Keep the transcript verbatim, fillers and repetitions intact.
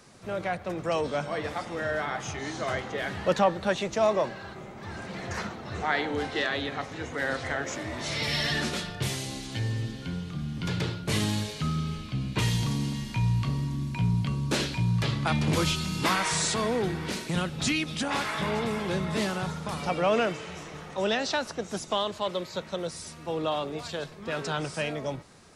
點解咁 broke 㗎？我而家會啊選在隻。我頭頭先做咁。I would yeah, you'd have to just wear a pair of shoes. I pushed my soul in a deep dark hole and then I found. Tá Brónam. Ó leis as go de Spáin fádam sa chunas bólá ní sé déanta hana féin agam.